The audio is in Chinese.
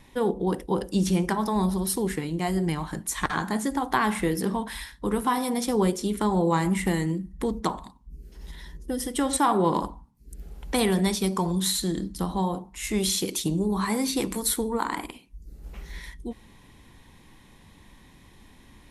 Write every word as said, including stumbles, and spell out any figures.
就我我以前高中的时候数学应该是没有很差，但是到大学之后，我就发现那些微积分我完全不懂。就是就算我背了那些公式之后去写题目，我还是写不出来。